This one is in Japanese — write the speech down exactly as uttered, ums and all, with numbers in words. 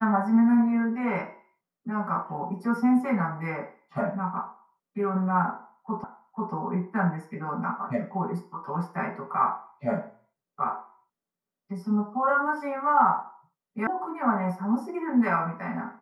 真面目な理由で、なんかこう、一応先生なんで、はい。なんか、いろんなこと、ことを言ったんですけど、なんか、はい、こういう仕事をしたいとか、はい。で、そのポーランド人は、いや、僕にはね、寒すぎるんだよ、みたいな